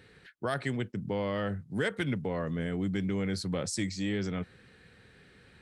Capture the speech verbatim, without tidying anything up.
rocking with the bar, repping the bar, man. We've been doing this for about six years, and I'm